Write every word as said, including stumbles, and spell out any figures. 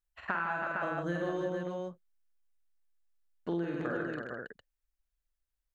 have a little, little bluebird.